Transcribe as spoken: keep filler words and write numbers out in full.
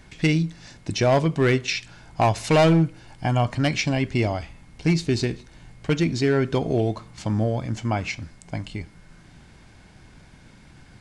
the Java Bridge, our flow and our connection A P I. Please visit project zero dot org for more information. Thank you.